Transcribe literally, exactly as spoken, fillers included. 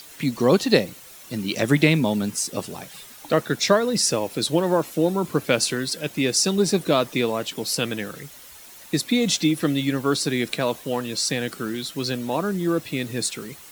help you grow today in the everyday moments of life. Doctor Charlie Self is one of our former professors at the Assemblies of God Theological Seminary. His P H D from the University of California, Santa Cruz was in modern European history,